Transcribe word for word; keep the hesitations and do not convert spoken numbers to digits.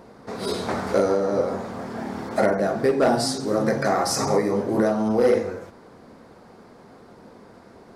uh, rada bebas, urang teh ka sahoyong urang we